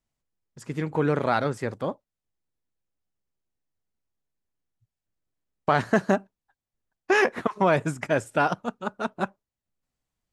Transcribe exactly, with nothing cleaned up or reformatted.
Es que tiene un color raro, ¿cierto? Pa- Como desgastado.